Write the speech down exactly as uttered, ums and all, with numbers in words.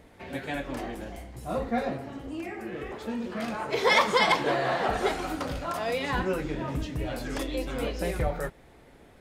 Mechanical agreement. Okay. Two mechanical. Oh yeah. It's really good to meet you guys. Thank you all for